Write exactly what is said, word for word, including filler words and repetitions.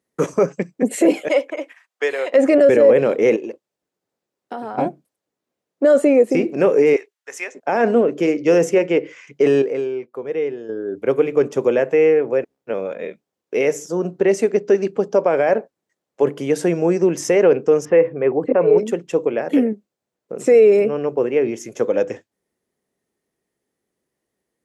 Sí. Pero, es que no pero sé. bueno, él... Ajá. No, sigue, sigue. ¿Sí? No, eh, ¿decías? Ah, no, que yo decía que el, el comer el brócoli con chocolate, bueno, eh, es un precio que estoy dispuesto a pagar porque yo soy muy dulcero, entonces me gusta sí. mucho el chocolate. Entonces, sí. No, no podría vivir sin chocolate.